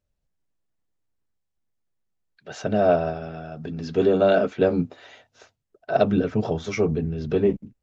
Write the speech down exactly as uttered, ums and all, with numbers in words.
بس انا بالنسبه لي انا افلام قبل ألفين وخمستاشر بالنسبه لي